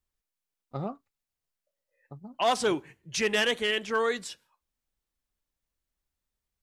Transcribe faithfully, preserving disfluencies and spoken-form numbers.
Uh-huh. Uh-huh. Also, genetic androids